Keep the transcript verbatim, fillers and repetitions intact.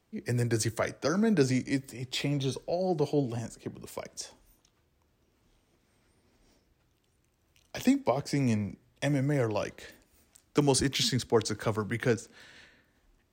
And then does he fight Thurman? Does he? It, it changes all the whole landscape of the fights. I think boxing and M M A are like the most interesting sports to cover because